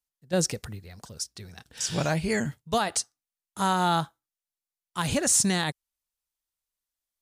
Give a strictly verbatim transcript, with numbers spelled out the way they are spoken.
It does get pretty damn close to doing that. That's what I hear. But uh, I hit a snag.